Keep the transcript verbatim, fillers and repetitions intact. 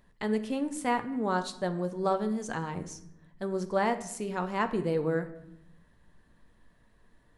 And the king sat and watched them with love in his eyes, and was glad to see how happy they were.